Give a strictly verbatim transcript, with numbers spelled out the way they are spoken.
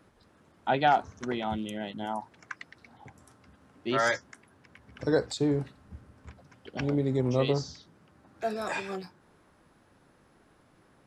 I got three on me right now. These... Alright. I got two. You need me to get another? Chase. I got one.